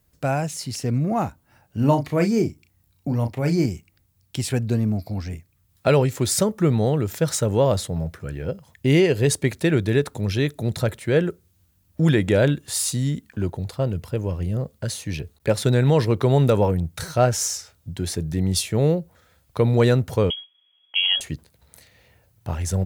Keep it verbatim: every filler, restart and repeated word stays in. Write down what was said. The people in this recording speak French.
pas si c'est moi, l'employé ou l'employé, qui souhaite donner mon congé. Alors il faut simplement le faire savoir à son employeur et respecter le délai de congé contractuel ou légal si le contrat ne prévoit rien à ce sujet. Personnellement, je recommande d'avoir une trace de cette démission comme moyen de preuve. Ensuite, par exemple,